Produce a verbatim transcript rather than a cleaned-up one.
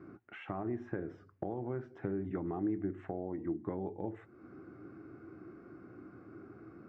Charlie says, always tell your mommy before you go off.